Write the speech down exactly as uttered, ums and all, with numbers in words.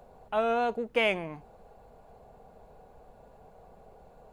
เออกูเก่ง